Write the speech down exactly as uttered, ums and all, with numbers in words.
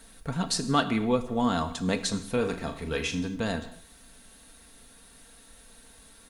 Perhaps it might be worthwhile to make some further calculations in bed.